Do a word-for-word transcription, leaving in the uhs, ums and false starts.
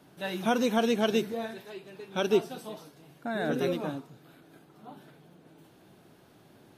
हार्दिक हार्दिक हार्दिक हार्दिक कहाँ है?